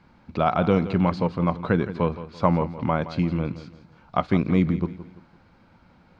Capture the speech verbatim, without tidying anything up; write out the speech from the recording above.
like I don't give myself enough credit for some of my achievements. I think maybe